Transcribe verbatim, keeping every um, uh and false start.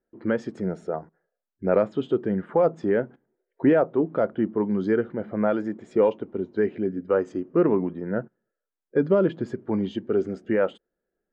от месеци насам. Нарастващата инфлация, която, както и прогнозирахме в анализите си още през две хиляди двадесет и първа година, едва ли ще се понижи през настоящето.